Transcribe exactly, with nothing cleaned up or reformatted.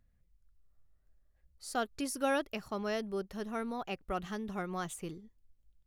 ছত্তীশগড়ত এসময়ত বৌদ্ধ ধৰ্ম এক প্ৰধান ধৰ্ম আছিল।